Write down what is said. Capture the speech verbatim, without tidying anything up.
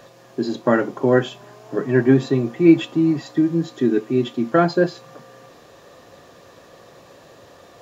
This is part of a course for introducing PhD students to the PhD process.